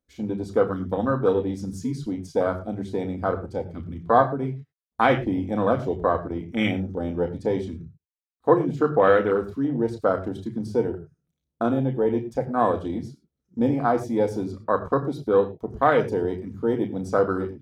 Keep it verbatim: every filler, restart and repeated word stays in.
to discovering vulnerabilities in C-suite staff understanding how to protect company property, I P, intellectual property, and brand reputation. According to Tripwire, there are three risk factors to consider. Unintegrated technologies. Many I C Ss are purpose-built, proprietary, and created when cyber